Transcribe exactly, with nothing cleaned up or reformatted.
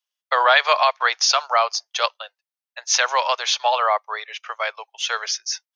Arriva operates some routes in Jutland, and several other smaller operators provide local services.